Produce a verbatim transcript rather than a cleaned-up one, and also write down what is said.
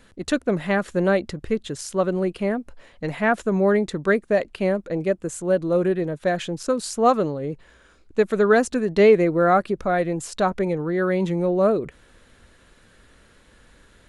It took them half the night to pitch a slovenly camp, and half the morning to break that camp and get the sled loaded in a fashion so slovenly that for the rest of the day they were occupied in stopping and rearranging the load.